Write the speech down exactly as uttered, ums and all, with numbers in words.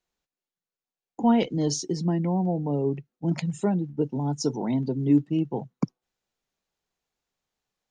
Quietness is my normal mode when confronted with lots of random new people.